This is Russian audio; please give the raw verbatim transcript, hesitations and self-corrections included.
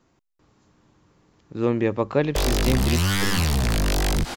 зомби апокалипсис день тридцать три